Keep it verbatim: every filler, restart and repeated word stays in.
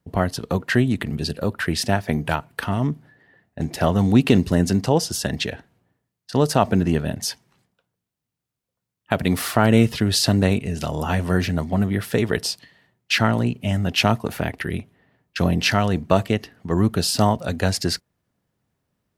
parts of Oaktree, you can visit oak tree staffing dot com and tell them Weekend Plans in Tulsa sent you. So let's hop into the events. Happening Friday through Sunday is the live version of one of your favorites, Charlie and the Chocolate Factory. Join Charlie Bucket, Veruca Salt, Augustus